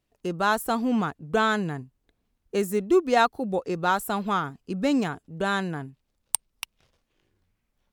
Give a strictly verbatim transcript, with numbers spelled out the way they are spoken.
ebaasa ho ma duanan. Ɛdze dubiako bɔ ebaasa ho a, ibenya duanan.